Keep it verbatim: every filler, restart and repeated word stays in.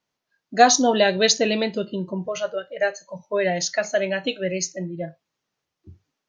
Gas nobleak beste elementuekin konposatuak eratzeko joera eskasarengatik bereizten dira.